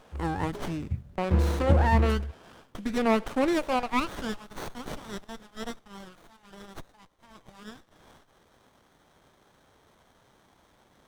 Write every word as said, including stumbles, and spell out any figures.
O R G. I'm so honored to begin our twentieth anniversary with a special event dedicated to